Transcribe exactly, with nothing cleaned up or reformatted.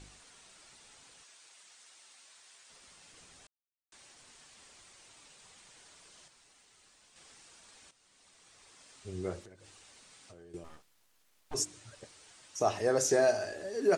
مم. بقى كده. أي نعم. بس- صح يا بس يا